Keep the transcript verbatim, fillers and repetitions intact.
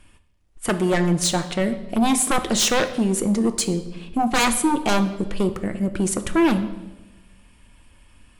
said the young instructor, and he slipped a short fuse into the tube and fastened the end with paper and a piece of twine.